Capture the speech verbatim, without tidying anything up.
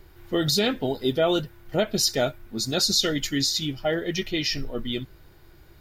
For example, a valid "prepiska" was necessary to receive higher education or be employed.